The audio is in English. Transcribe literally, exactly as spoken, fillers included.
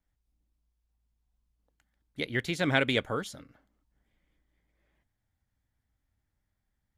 Yeah, you're teaching them how to be a person.